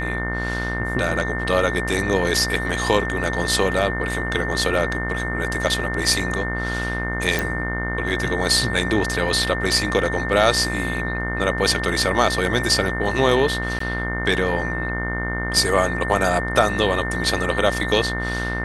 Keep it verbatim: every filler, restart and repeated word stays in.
la, la computadora que tengo es, es mejor que una consola, por ejemplo, que una consola, que por ejemplo en este caso una Play cinco, em, porque viste cómo es la industria, vos la Play cinco la comprás y no la podés actualizar más. Obviamente salen juegos nuevos, pero mm, se van, los van adaptando, van optimizando los gráficos